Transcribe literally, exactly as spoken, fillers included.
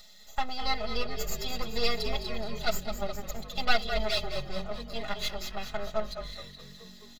Familien- und Lebensstil gewählt, die mit ihnen im festen Wohnsitz und Kinder, die eine Schule gehen und den Abschluss machen und